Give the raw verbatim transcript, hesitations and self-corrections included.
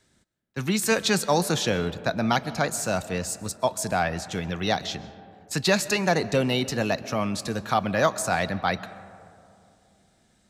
The researchers also showed that the magnetite surface was oxidized during the reaction, suggesting that it donated electrons to the carbon dioxide and by